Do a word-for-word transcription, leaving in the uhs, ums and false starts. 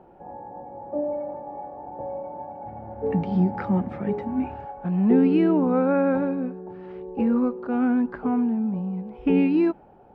And you can't frighten me. I knew you were, you were gonna come to me, and here you